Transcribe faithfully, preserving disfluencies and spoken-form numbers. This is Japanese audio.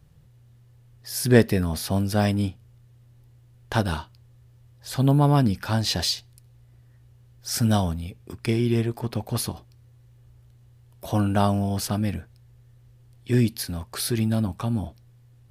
すべての存在にただそのままに感謝し、素直に受け入れることこそ混乱を治める唯一の薬なのかも